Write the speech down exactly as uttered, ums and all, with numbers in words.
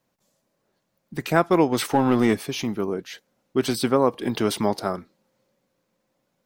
The capital was formerly a fishing village, which has developed into a small town.